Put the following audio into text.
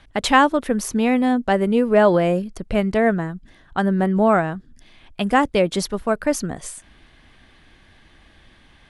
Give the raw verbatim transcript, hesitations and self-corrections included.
I traveled from Smyrna by the new railway to Panderma on the Marmora and got there just before Christmas.